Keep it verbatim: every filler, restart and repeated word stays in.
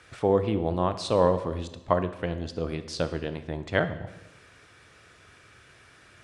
for he will not sorrow for his departed friend as though he had suffered anything terrible.